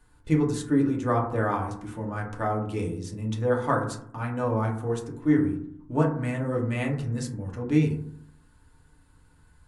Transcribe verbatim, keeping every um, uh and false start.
People discreetly drop their eyes before my proud gaze, and into their hearts I know I force the query, what manner of man can this mortal be?